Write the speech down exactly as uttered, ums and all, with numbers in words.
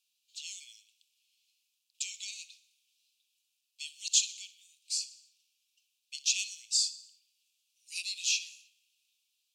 Do you do good? Be rich in good works. Be generous, ready to share.